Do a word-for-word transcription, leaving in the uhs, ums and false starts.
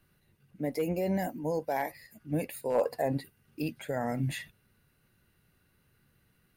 Medingen, Muhlbach, Moutfort and Étrange.